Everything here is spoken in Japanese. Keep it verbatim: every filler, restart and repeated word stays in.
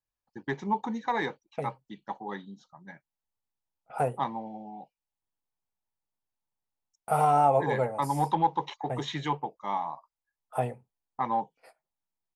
で別の国からやってきたって言った方がいいんですかね。はい。あの、ああ、わかります。あの、もともと帰国子女とか、はい。あの、